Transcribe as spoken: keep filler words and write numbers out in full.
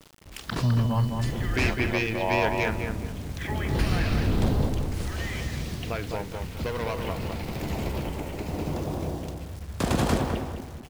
One, one. B, B, B, B, again. Nice bomb. Dobro, dobro.